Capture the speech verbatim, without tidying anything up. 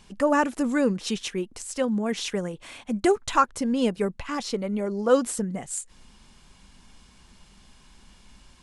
Go out of the room, she shrieked, still more shrilly, and don't talk to me of your passion and your loathsomeness.